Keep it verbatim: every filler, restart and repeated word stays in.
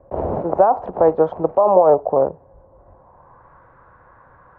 Завтра пойдешь на помойку.